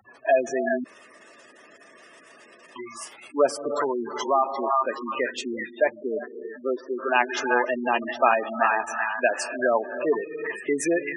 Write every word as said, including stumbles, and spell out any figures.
as a respiratory droplet that can get you infected versus an actual N ninety-five mask that's well fitted. Is it